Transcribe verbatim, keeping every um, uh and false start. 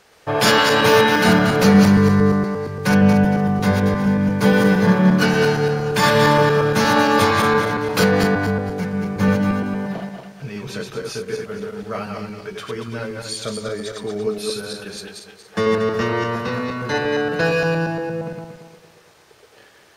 And he also puts a bit of a run in between those, some of those chords. Uh, just